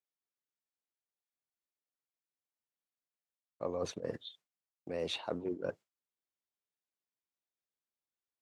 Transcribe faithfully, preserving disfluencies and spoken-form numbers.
خلاص ماشي. ماشي حبيبي.